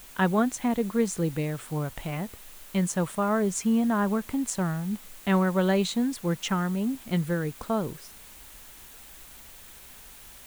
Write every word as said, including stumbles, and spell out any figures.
I once had a grizzly bear for a pet, and so far as he and I were concerned, our relations were charming and very close.